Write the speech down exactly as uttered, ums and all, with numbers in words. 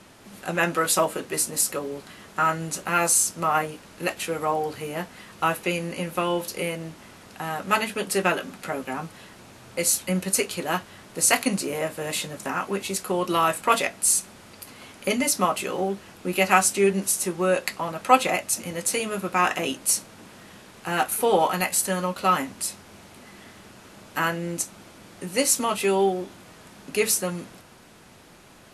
a member of Salford Business School, and as my lecturer role here I've been involved in uh, management development programme, is in particular the second year version of that, which is called Live Projects. In this module we get our students to work on a project in a team of about eight uh, for an external client, and this module gives them